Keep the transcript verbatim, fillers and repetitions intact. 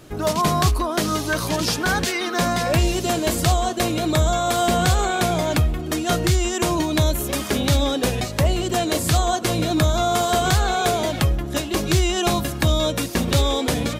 دعا کن روز خوش نبینه ای دل ساده من بیا بیرون از این خیالش ای دل ساده من خیلی گیر افتادی تو دامش